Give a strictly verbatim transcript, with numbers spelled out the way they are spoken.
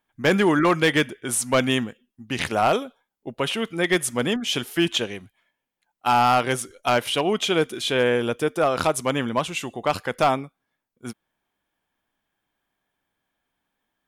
מנדי הוא לא נגד זמנים בכלל, הוא פשוט נגד זמנים של פיצ'רים. הרז... האפשרות של... של לתת הערכת זמנים למשהו שהוא כל כך קטן,